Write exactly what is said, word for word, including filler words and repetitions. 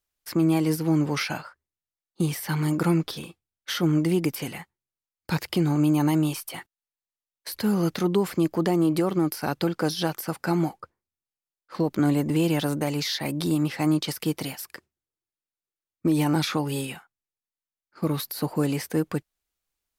сменяли звон в ушах. И самый громкий шум двигателя подкинул меня на месте. Стоило трудов никуда не дернуться, а только сжаться в комок. Хлопнули двери, раздались шаги и механический треск. Я нашел ее. Хруст сухой листвы под